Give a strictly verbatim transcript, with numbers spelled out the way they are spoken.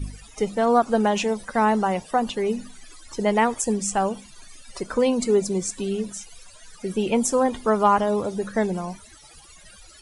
to fill up the measure of crime by effrontery, to denounce himself, to cling to his misdeeds, is the insolent bravado of the criminal.